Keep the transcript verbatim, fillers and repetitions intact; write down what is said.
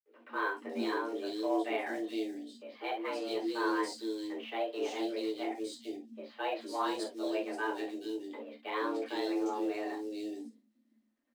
The arms of forbearance, his head hanging aside and shaking at every step, his face white as the wig above it, and his gown trailing along the earth.